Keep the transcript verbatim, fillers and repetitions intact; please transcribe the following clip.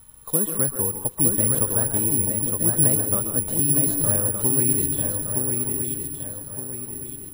Close record of the events of that evening would make but a tedious tale for readers.